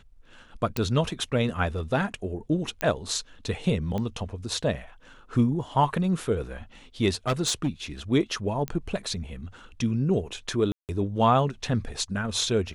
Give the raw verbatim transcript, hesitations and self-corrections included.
but does not explain either that or aught else to him on the top of the stair, who, hearkening further, hears other speeches which, while perplexing him, do naught to allay the wild tempest now surging